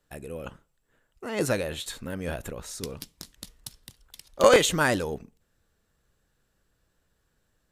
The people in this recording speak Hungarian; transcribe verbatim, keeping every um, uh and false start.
Egról. Nézegesd, nem jöhet rosszul. Ó, és Milo.